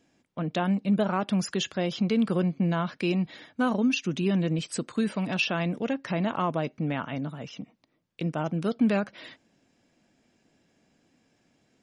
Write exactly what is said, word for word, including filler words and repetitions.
Und dann in Beratungsgesprächen den Gründen nachgehen, warum Studierende nicht zur Prüfung erscheinen oder keine Arbeiten mehr einreichen. In Baden-Württemberg